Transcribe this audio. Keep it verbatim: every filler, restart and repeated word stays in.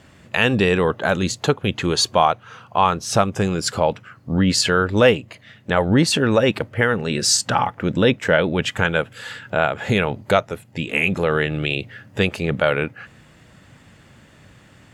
ended, or at least took me to a spot on something that's called Reser Lake. Now, Reser Lake apparently is stocked with lake trout, which kind of, uh, you know, got the, the angler in me thinking about it.